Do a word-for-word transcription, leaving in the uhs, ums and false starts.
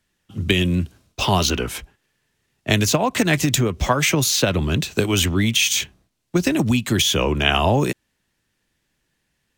been positive. And it's all connected to a partial settlement that was reached within a week or so now.